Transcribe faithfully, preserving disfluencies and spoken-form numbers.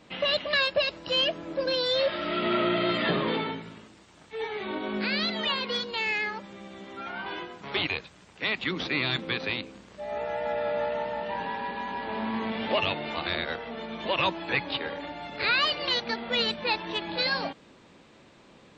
Take my picture, please. I'm ready now. Beat it. Can't you see I'm busy? What a fire. What a picture. I'd make a pretty picture, too.